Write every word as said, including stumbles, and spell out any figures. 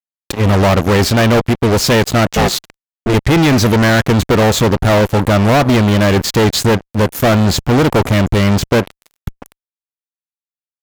in a lot of ways. And I know people will say it's not just the opinions of Americans, but also the powerful gun lobby in the United States that, that funds political campaigns. But